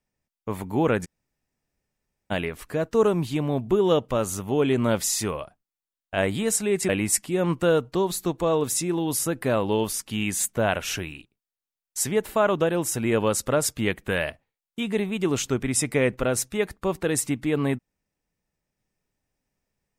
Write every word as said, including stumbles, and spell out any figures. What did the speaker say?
В городе, в котором ему было позволено все. А если эти были с кем-то, то вступал в силу Соколовский-старший. Свет фар ударил слева, с проспекта. Игорь видел, что пересекает проспект по второстепенной